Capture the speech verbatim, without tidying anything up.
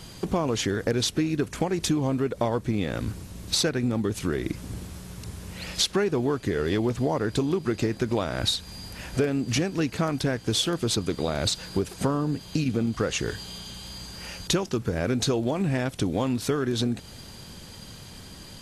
The polisher at a speed of twenty-two hundred R P M. Setting number three. Spray the work area with water to lubricate the glass. Then gently contact the surface of the glass with firm, even pressure. Tilt the pad until one half to one third is in